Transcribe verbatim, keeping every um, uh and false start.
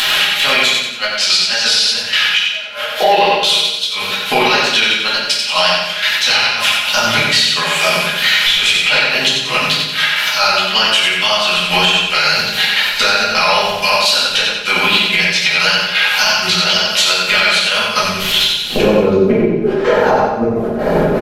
as all of us. So what we'd like to do is the next time to have a mixture of folk. So if you play an instrument and would like to be part of the worship band, then I'll, I'll set up that we can get together and let uh, guys know and join us.